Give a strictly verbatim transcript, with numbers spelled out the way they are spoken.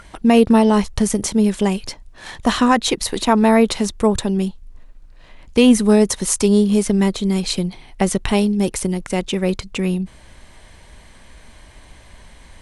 made my life pleasant to me of late, the hardships which our marriage has brought on me. These words were stinging his imagination, as a pain makes an exaggerated dream.